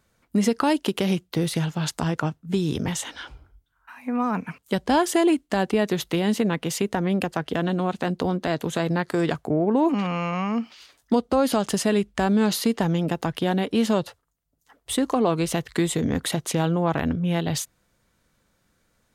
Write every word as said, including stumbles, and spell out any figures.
niin se kaikki kehittyy siellä vasta aika viimeisenä. Aivan. Ja tämä selittää tietysti ensinnäkin sitä, minkä takia ne nuorten tunteet usein näkyy ja kuuluu. Mm. Mutta toisaalta se selittää myös sitä, minkä takia ne isot psykologiset kysymykset siellä nuoren mielessä